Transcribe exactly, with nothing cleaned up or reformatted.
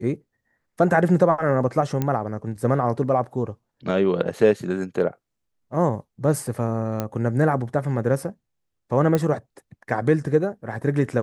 ايه. فانت عارفني طبعا، انا ما بطلعش من الملعب، انا كنت زمان على طول بلعب كوره. ايوه اساسي لازم تلعب. اه بس فكنا بنلعب وبتاع في المدرسه، فوانا ماشي رحت اتكعبلت كده، راحت رجلي